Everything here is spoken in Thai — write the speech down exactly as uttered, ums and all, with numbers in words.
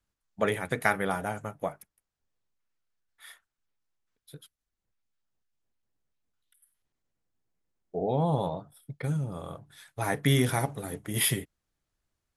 บริหารจัดการเวลาได้มากกว่าโอ้ก็หลายปีครับหลายปี